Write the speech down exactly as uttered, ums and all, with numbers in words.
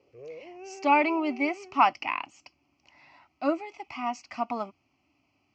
Starting with this podcast. Over the past couple of